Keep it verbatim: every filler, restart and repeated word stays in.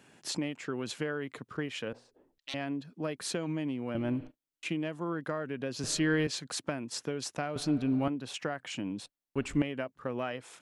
Its nature was very capricious, and, like so many women, she never regarded as a serious expense those thousand and one distractions which made up her life.